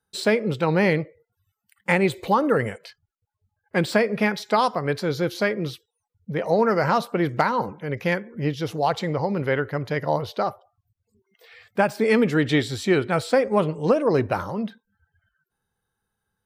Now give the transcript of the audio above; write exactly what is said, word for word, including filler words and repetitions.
Satan's domain, and he's plundering it. And Satan can't stop him. It's as if Satan's the owner of the house, but he's bound, and he can't, he's just watching the home invader come take all his stuff. That's the imagery Jesus used. Now, Satan wasn't literally bound.